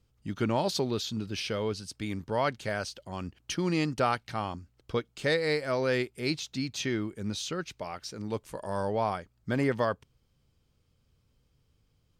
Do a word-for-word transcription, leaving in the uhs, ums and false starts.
You can also listen to the show as it's being broadcast on tune in dot com. Put K A L A H D two in the search box and look for R O I. Many of our